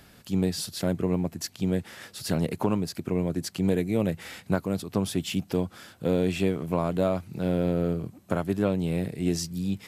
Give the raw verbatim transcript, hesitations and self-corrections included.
těmi sociálně problematickými, sociálně ekonomicky problematickými regiony. Nakonec o tom svědčí to, že vláda pravidelně jezdí